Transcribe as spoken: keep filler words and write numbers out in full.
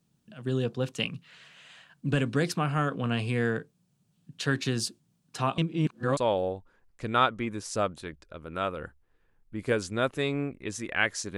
really uplifting. But it breaks my heart when I hear churches talk. Your soul cannot be the subject of another, because nothing is the accident